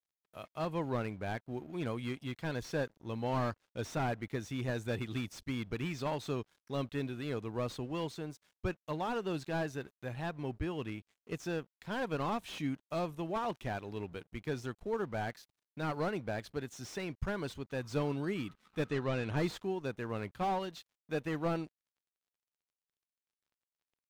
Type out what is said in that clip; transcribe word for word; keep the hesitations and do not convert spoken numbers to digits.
uh, of a running back. W- you know, you, you kind of set Lamar aside because he has that elite speed, but he's also lumped into the, you know, the Russell Wilsons. But a lot of those guys that, that have mobility, it's a kind of an offshoot of the Wildcat a little bit because they're quarterbacks, not running backs, but it's the same premise with that zone read that they run in high school, that they run in college, that they run